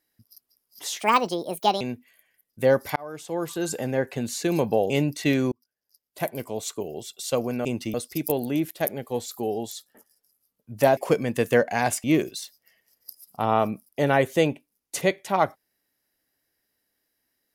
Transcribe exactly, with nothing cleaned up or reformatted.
strategy is getting their power sources and their consumables into technical schools. So when those people leave technical schools, that equipment that they're asked to use. Um, and I think TikTok